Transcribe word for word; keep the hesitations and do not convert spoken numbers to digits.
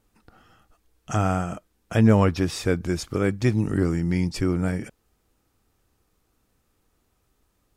Uh, I know I just said this, but I didn't really mean to, and I